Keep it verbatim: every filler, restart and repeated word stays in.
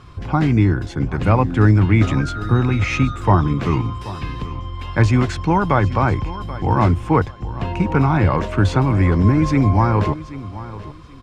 pioneers and developed during the region's early sheep farming boom. As you explore by bike or on foot, keep an eye out for some of the amazing wildlife.